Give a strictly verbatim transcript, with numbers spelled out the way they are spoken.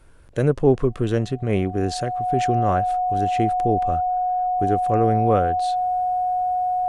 Then the pauper presented me with the sacrificial knife of the chief pauper, with the following words: